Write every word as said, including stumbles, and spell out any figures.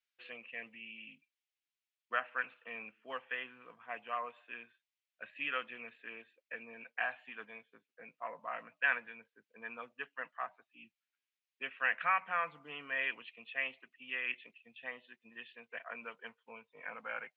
can be referenced in four phases of hydrolysis, acetogenesis, and then acetogenesis, and followed by methanogenesis. And in those different processes, different compounds are being made, which can change the pH and can change the conditions that end up influencing antibiotic